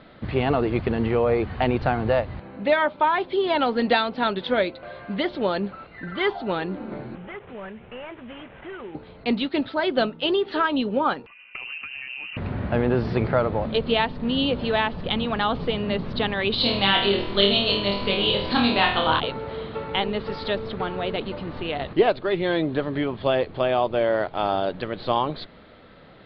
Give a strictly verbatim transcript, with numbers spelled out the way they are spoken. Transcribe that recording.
Piano that you can enjoy any time of day. There are five pianos in downtown Detroit. This one, this one, this one, and these two. And you can play them anytime you want. I mean, this is incredible. If you ask me, if you ask anyone else in this generation that is living in this city, it's coming back alive. And this is just one way that you can see it. Yeah, it's great hearing different people play, play all their uh, different songs.